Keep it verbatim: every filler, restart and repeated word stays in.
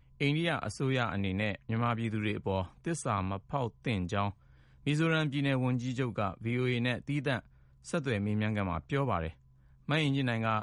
အိန္ဒိယအစိုးရအနေနဲ့မြန်မာပြည်သူတွေအပေါ်သစ္စာမဖောက်သင့်ကြောင်းမီဇိုရမ်ပြည်နယ်ဝန်ကြီးချုပ်က ဗွီအိုအေ နဲ့သီးသန့်ဆက်သွယ်မေးမြန်းခန်းမှာပြောပါတယ်။မအင်ကြင်းနိုင်က